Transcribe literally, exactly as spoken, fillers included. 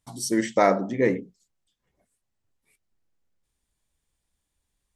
do seu estado? Diga aí.